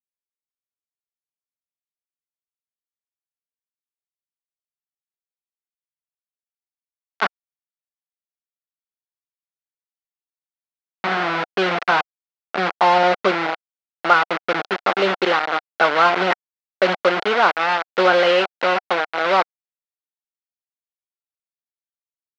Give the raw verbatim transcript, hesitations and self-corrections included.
จริงค่ะเอ่อออคุณมาเป็นคนที่ชอบเล่นกีฬาแต่ว่าเนี่ยเป็นคนที่แบบว่าตัวเล็กตัวสูงแล้วแบบ